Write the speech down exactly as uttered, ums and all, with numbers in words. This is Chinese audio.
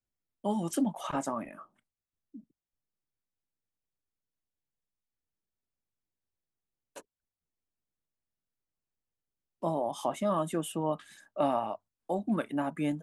哦，这么夸张呀？哦，好像就说，呃，欧美那边